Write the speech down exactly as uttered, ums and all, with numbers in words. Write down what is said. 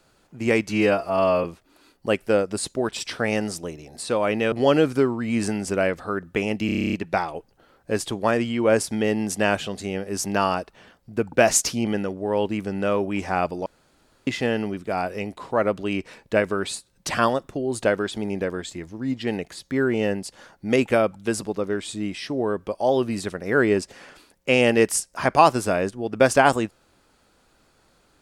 the idea of like the, the sports translating. So I know one of the reasons that I have heard bandied about as to why the U S men's national team is not the best team in the world, even though we have a lot of nation, we've got incredibly diverse talent pools, diverse meaning diversity of region, experience, makeup, visible diversity, sure, but all of these different areas. And it's hypothesized, well, the best athlete